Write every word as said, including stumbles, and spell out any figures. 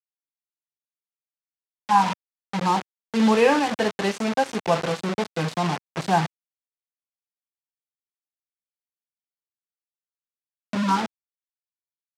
Ah, ajá. Y murieron entre trescientas y cuatrocientas personas. O sea, ajá,